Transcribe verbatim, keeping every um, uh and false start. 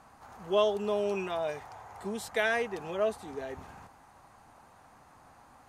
well-known uh, goose guide, and what else do you guide?